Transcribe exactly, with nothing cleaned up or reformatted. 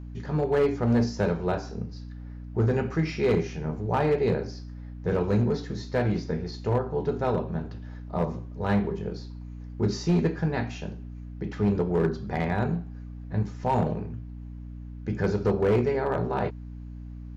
you come away from this set of lessons with an appreciation of why it is that a linguist who studies the historical development of languages would see the connection between the words ban and phone because of the way they are alike